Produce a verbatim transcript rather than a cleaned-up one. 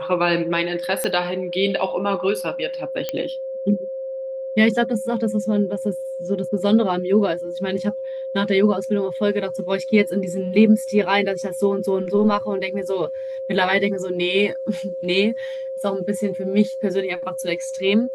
weil mein Interesse dahingehend auch immer größer wird tatsächlich. Ja, ich glaube, das ist auch das, was man, was das so das Besondere am Yoga ist. Also ich meine, ich habe nach der Yoga-Ausbildung auch voll gedacht, so, boah, ich gehe jetzt in diesen Lebensstil rein, dass ich das so und so und so mache und denke mir so, mittlerweile denke ich mir so, nee, nee, ist auch ein bisschen für mich persönlich einfach zu extrem.